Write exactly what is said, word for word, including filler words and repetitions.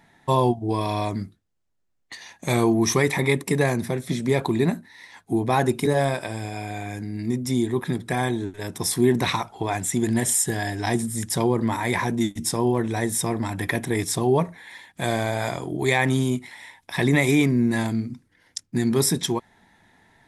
اه و... آه، وشوية حاجات كده نفرفش بيها كلنا. وبعد كده آه، ندي الركن بتاع التصوير ده حقه بقى، نسيب الناس آه، اللي عايز يتصور مع أي حد يتصور، اللي عايز يتصور مع الدكاترة يتصور. آه، ويعني خلينا ايه ن- ننبسط شوية.